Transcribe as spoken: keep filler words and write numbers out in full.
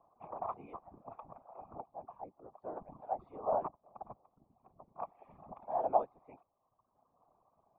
See it? Hyperobservant. I see a lot. I don't know what to think.